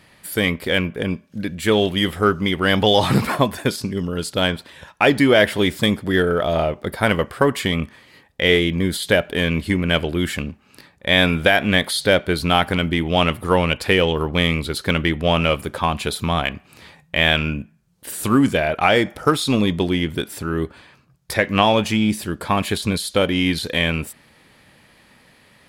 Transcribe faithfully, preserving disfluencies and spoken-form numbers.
think, and, and Jill, you've heard me ramble on about this numerous times, I do actually think we're uh, kind of approaching a new step in human evolution. And that next step is not going to be one of growing a tail or wings. It's going to be one of the conscious mind. And through that, I personally believe that through technology, through consciousness studies, and